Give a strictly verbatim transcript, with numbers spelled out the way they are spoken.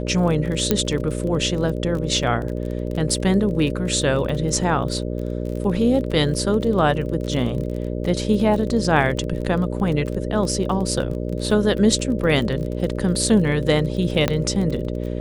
join her sister before she left Derbyshire, and spend a week or so at his house, for he had been so delighted with Jane that he had a desire to become acquainted with Elsie also, so that Mister Brandon had come sooner than he had intended,